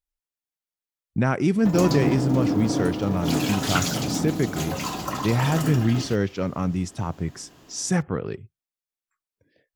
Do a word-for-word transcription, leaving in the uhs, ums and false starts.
Now, even though there isn't much research done on detox specifically, there has been research on, on these topics separately.